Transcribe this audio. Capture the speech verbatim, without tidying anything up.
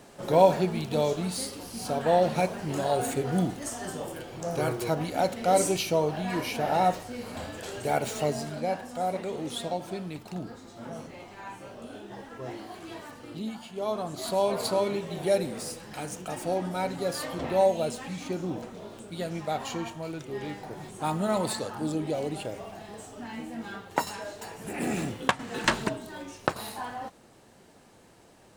گاه بیداریست صباحت نافه بود، در طبیعت غرق شادی و شعف، در فضیلت غرق اوصاف نکو. لیک یار آن سال سال دیگریست، از قفا مرگ است و داغ از پیش رو. میگم این بخشش مال دوره کن. ممنونم استاد، بزرگواری کرد.